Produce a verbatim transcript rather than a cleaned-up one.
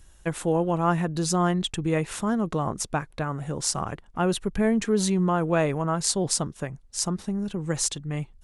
Therefore, what I had designed to be a final glance back down the hillside, I was preparing to resume my way when I saw something, something that arrested me.